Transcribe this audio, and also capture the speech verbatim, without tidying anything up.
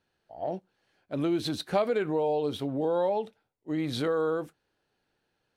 and lose its coveted role as the world reserve